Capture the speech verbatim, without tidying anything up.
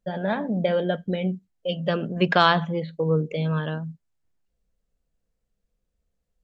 का ना डेवलपमेंट, एकदम विकास जिसको बोलते हैं हमारा।